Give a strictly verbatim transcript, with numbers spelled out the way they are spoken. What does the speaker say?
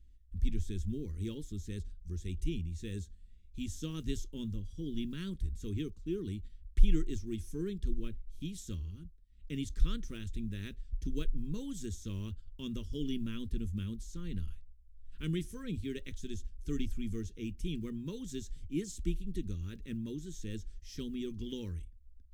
And Peter says more. He also says, verse eighteen, he says, he saw this on the holy mountain. So here clearly, Peter is referring to what he saw, and he's contrasting that to what Moses saw on the holy mountain of Mount Sinai. I'm referring here to Exodus thirty-three, verse eighteen, where Moses is speaking to God, and Moses says, show me your glory.